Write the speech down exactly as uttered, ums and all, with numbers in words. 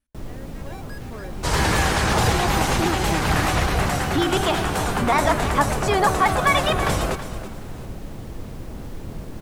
響け長き白昼の始まりに。